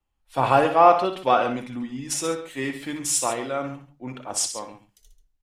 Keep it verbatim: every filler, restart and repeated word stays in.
Verheiratet war er mit Luise Gräfin Seilern und Aspern.